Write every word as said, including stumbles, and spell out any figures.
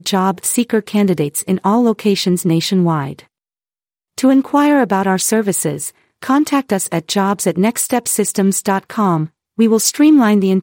job seeker candidates in all locations nationwide. To inquire about our services, contact us at jobs at next step systems dot com. We will streamline the